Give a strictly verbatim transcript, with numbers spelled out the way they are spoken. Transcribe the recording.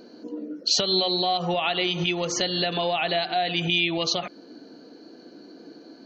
صلى الله عليه وسلم وعلى آله وصحبه